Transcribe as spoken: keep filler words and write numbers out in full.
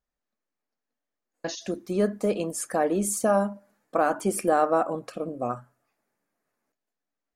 Er studierte in Skalica, Bratislava und Trnava.